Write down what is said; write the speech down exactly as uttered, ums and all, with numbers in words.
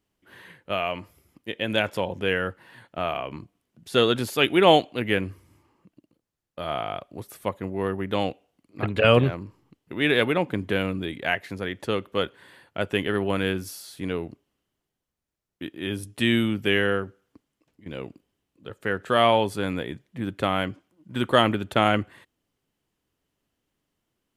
Um, and that's all there. Um, so it's just like we don't again. Uh, what's the fucking word? We don't condone. Condemn, we we don't condone the actions that he took, but I think everyone is you know is due their you know their fair trials, and they do the time, do the crime, do the time.